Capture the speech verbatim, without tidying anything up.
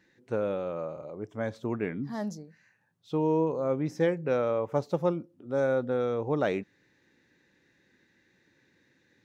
uh, with my students. हाँ जी. So uh, we said uh, first of all the the whole idea